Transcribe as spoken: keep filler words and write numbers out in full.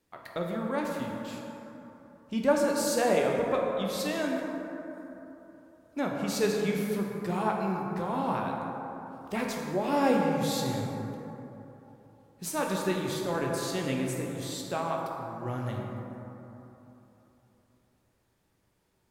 of your refuge. He doesn't say, but you've sinned. No, he says, you've forgotten God. That's why you sinned. It's not just that you started sinning, it's that you stopped running.